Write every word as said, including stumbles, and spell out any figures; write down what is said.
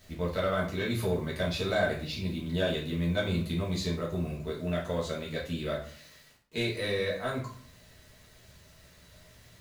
di portare avanti le riforme, cancellare decine di migliaia di emendamenti non mi sembra comunque una cosa negativa. E eh, anche